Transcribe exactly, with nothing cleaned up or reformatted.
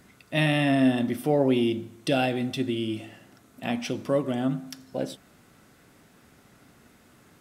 And before we dive into the actual program, let's